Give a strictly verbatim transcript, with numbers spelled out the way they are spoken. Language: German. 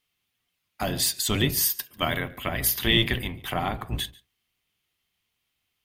Als Solist war er Preisträger in Prag und